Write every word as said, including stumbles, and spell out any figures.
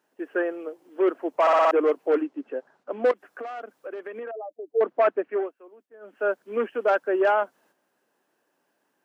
și să în vârful partidelor politice. În mod clar, revenirea la popor poate fi o soluție, însă nu știu dacă ea